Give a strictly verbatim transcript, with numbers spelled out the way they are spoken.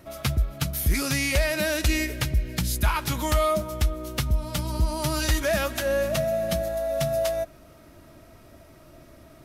Feel the energy start to grow. Liberté.